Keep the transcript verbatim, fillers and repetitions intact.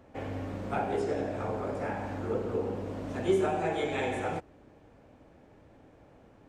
บัตรไปเชิญเขาก็จะลดลงอันที่สำคัญยังไง